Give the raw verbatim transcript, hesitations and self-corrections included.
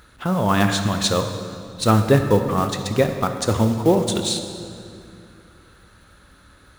How, I ask myself, is our depot party to get back to home quarters?